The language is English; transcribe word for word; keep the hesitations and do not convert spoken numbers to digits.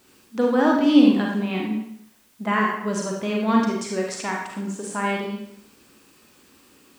The well-being of man, that was what they wanted to extract from society.